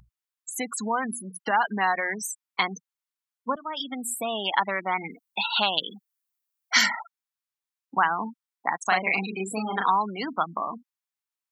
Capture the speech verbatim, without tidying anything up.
Six ones, if that matters. And what do I even say other than hey? Well, that's why they're introducing an all-new Bumble.